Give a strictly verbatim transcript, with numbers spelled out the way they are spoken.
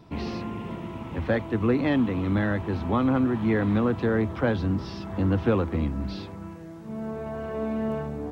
effectively ending America's one hundred year military presence in the Philippines.